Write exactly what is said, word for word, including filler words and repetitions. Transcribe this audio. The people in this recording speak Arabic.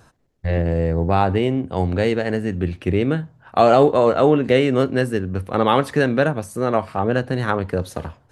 آه وبعدين اقوم جاي بقى نازل بالكريمه، او او او اول جاي نازل بف... انا ما عملتش كده امبارح، بس انا لو هعملها تاني هعمل كده بصراحه.